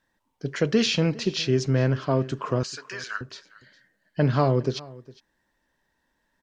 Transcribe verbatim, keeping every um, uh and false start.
The tradition teaches men how to cross a desert, and how the